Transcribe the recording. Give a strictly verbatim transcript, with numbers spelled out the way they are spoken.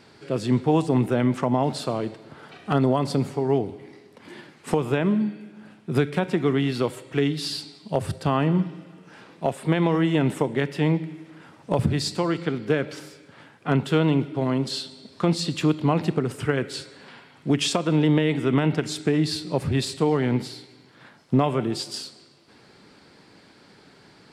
that's imposed on them from outside and once and for all. For them, the categories of place, of time, of memory and forgetting, of historical depth and turning points constitute multiple threads which suddenly make the mental space of historians, novelists,